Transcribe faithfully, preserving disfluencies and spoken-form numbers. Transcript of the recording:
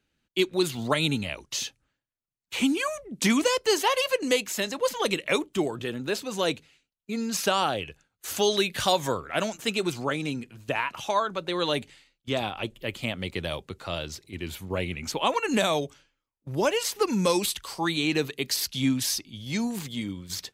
it was raining out. Can you do that? Does that even make sense? It wasn't like an outdoor dinner. This was like inside, fully covered. I don't think it was raining that hard, but they were like, yeah, I, I can't make it out because it is raining. So I want to know, what is the most creative excuse you've used